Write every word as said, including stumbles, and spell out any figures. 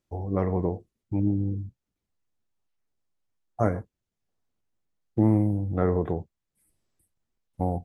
おなるほど。うん。はい。うん、なるほど。うん